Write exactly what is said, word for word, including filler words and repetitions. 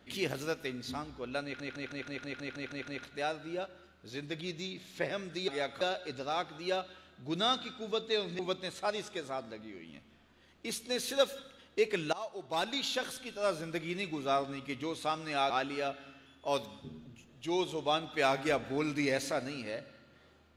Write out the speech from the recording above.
कि हज़रत इंसान को अल्लाह ने इख्तियार दिया, ज़िंदगी दी, फ़हम दिया, इदराक दिया, गुनाह की कुव्वतें कुव्वतें सारी इसके साथ लगी हुई हैं। इसने सिर्फ एक लाउबाली शख्स की तरह ज़िंदगी नहीं गुजारनी कि जो सामने आ लिया और जो ज़ुबान पे आ गया बोल दी, ऐसा नहीं है।